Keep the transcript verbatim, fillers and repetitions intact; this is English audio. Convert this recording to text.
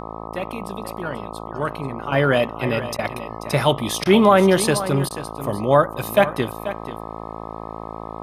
Decades of experience working in higher ed and ed tech to help you streamline your systems for more effective